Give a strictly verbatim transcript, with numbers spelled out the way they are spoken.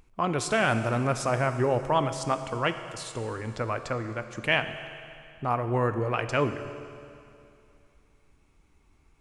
Understand that unless I have your promise not to write the story until I tell you that you can, not a word will I tell you.